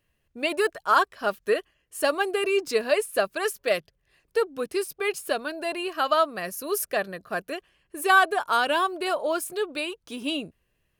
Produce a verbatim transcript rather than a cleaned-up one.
مےٚ دیت اکھ ہفتہٕ سمندری جہٲزی سفرس پیٹھ تہٕ بٕتھس پیٹھ سمندری ہوا محسوس کرنہٕ کھۄتہٕ زیادٕ آرام دہ اوس نہٕ بیٚیہ کِہنۍ۔